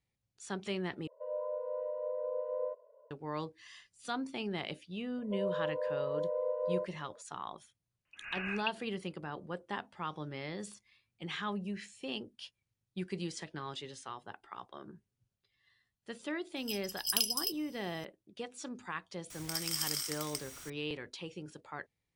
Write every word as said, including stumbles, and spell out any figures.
something that maybe the world, something that if you knew how to code, you could help solve. I'd love for you to think about what that problem is and how you think you could use technology to solve that problem. The third thing is I want you to get some practice in learning how to build or create or take things apart